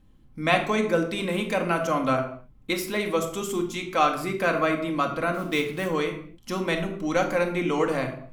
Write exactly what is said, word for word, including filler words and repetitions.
ਮੈਂ ਕੋਈ ਗਲਤੀ ਨਹੀਂ ਕਰਨਾ ਚਾਹੁੰਦਾ, ਇਸ ਲਈ ਵਸਤੂ ਸੂਚੀ ਕਾਗਜ਼ੀ ਕਾਰਵਾਈ ਦੀ ਮਾਤਰਾ ਨੂੰ ਦੇਖਦੇ ਹੋਏ ਜੋ ਮੈਨੂੰ ਪੂਰਾ ਕਰਨ ਦੀ ਲੋੜ ਹੈ।